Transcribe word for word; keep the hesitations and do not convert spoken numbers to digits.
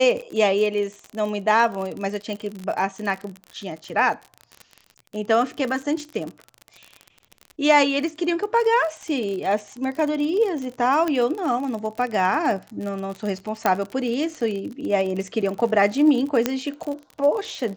e aí eles não me davam, mas eu tinha que assinar que eu tinha tirado. Então eu fiquei bastante tempo. E aí eles queriam que eu pagasse as mercadorias e tal, e eu não, eu não vou pagar, não, não sou responsável por isso, e, e aí eles queriam cobrar de mim coisas de, poxa,